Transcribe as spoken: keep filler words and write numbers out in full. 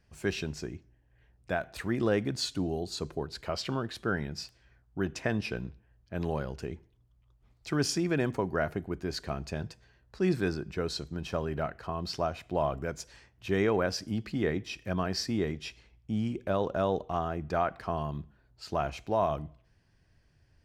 efficiency, that three-legged stool supports customer experience, retention, and loyalty. To receive an infographic with this content, please visit joseph michelli dot com slash blog. That's J O S E P H M I C H E L L I dot com slash blog.